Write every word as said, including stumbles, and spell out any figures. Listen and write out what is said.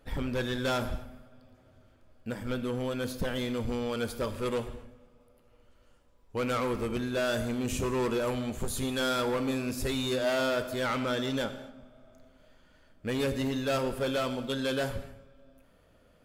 الحمد لله نحمده ونستعينه ونستغفره ونعوذ بالله من شرور أنفسنا ومن سيئات أعمالنا. من يهده الله فلا مضل له